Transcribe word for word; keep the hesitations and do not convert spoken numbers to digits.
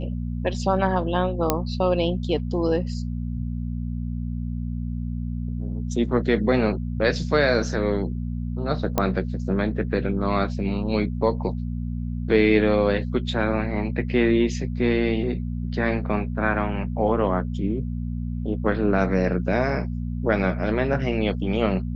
personas hablando sobre inquietudes. Sí, porque bueno, eso fue hace no sé cuánto exactamente, pero no hace muy poco. Pero he escuchado gente que dice que ya encontraron oro aquí y pues la verdad, bueno, al menos en mi opinión.